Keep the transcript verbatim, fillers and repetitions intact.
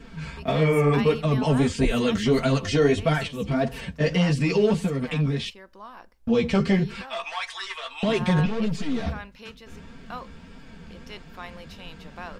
Oh, but um, obviously a, luxur a luxurious bachelor pad uh, is the author of English Boy Cuckoo, uh, Mike Lever. Mike, good morning to you. On pages. Oh, it did finally change about.